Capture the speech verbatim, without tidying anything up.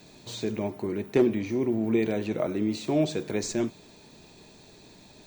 C'est donc le thème du jour. Vous voulez réagir à l'émission, c'est très simple.